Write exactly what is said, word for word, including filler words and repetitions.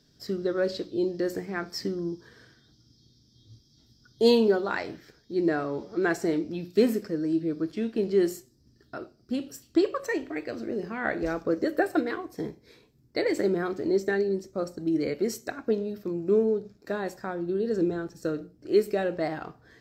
to the relationship end. It doesn't have to end your life. You know, I'm not saying you physically leave here, but you can just, uh, people people take breakups really hard, y'all, but this, that's a mountain. That is a mountain. It's not even supposed to be there. If it's stopping you from doing what God's called you to do, it is a mountain. So it's got to bow.